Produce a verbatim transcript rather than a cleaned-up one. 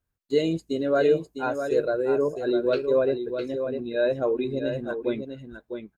James tiene varios aserraderos, al igual que varias pequeñas comunidades aborígenes en la cuenca.